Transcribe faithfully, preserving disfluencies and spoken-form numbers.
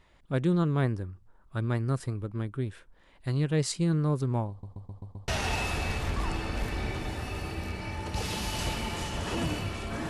I do not mind them, I mind nothing but my grief, and yet I see and know them all.